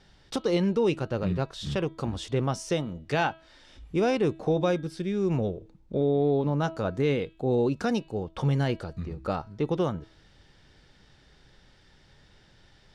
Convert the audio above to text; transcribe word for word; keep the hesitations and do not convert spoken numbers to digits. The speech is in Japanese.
ちょっと縁遠い方がいらっしゃるかもしれませんが、うん、いわゆる購買物流網の中でこういかにこう止めないかっていうか、うん、っていうことなんです。